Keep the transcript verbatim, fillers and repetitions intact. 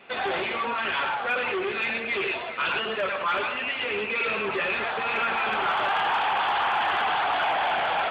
ദൈവമായ അക്കറയില്ലെങ്കിൽ അതിന്റെ പകുതിയെങ്കിലും ജനസേവനം